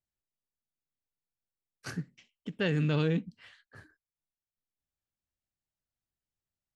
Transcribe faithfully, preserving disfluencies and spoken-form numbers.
¿Qué estás haciendo, güey?